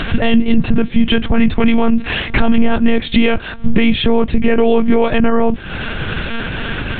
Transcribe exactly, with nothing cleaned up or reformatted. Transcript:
and Into the Future twenty twenty-one's coming out next year. Be sure to get all of your N R L